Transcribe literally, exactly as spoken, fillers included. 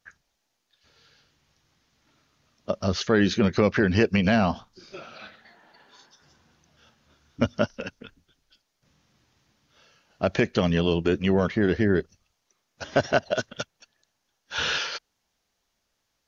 I was afraid he's going to come up here and hit me now. I picked on you a little bit, and you weren't here to hear it.